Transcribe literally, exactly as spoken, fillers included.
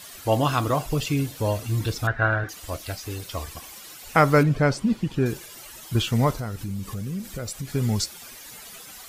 با ما همراه باشید با این قسمت از پادکست چهارگاه. اولین تصنیفی که به شما تقدیم می‌کنیم تصنیف مست